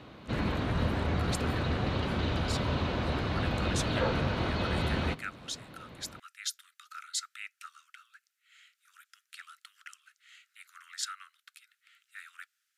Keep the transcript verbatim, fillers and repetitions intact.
Tästä tässä monentaalisen jälkeen lehteiden ikävuosien kankistamat istui pakaransa piittalaudalle, juuri pukkilan tuhdolle, niin kuin oli sanonutkin, ja juuri